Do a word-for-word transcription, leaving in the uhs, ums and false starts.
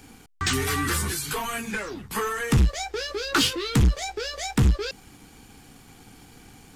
Yeah, this is going to break.